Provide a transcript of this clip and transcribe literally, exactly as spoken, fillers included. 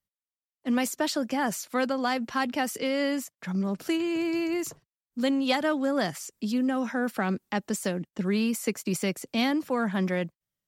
And my special guest for the live podcast is, drumroll please, Lynetta Willis. You know her from episode three sixty-six and four hundred.